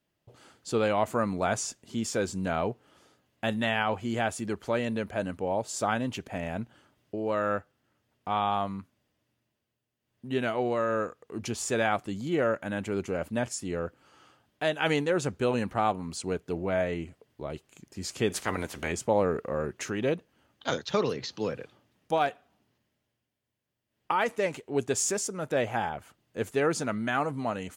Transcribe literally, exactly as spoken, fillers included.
so they offer him less. He says no. And now he has to either play independent ball, sign in Japan, or, um, you know, or just sit out the year and enter the draft next year. And, I mean, there's a billion problems with the way, like, these kids coming into baseball are, are treated. Oh, they're totally exploited. But I think with the system that they have, if there's an amount of money